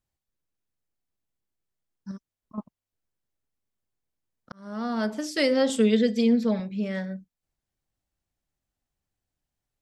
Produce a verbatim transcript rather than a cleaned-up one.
啊，它所以它属于是惊悚片。